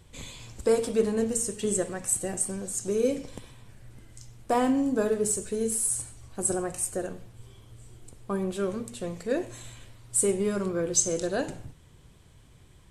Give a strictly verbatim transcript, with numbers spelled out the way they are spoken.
belki birine bir sürpriz yapmak istersiniz ve ben böyle bir sürpriz hazırlamak isterim. Oyuncuyum çünkü. Seviyorum böyle şeyleri.